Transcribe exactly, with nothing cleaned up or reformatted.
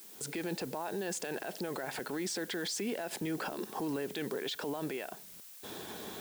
was given to botanist and ethnographic researcher C F Newcomb, who lived in British Columbia.